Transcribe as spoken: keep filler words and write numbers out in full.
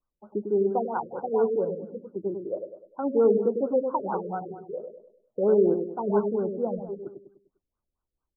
其实在法国大多数人是不吃这些，他们只有一个自助菜才能吃这些，所以大多数这样子。